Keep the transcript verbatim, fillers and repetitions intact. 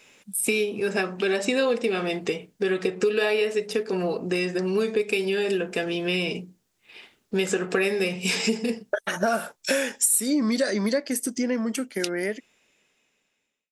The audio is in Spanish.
Sí, o sea, pero ha sido últimamente, pero que tú lo hayas hecho como desde muy pequeño es lo que a mí me, me sorprende. Ajá. Sí, mira, y mira que esto tiene mucho que ver